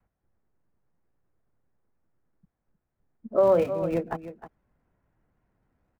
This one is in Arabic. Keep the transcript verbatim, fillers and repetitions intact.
اه يعني يبقى